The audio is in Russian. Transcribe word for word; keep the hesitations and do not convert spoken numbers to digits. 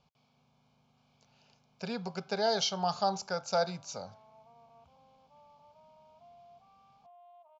три богатыря и шамаханская царица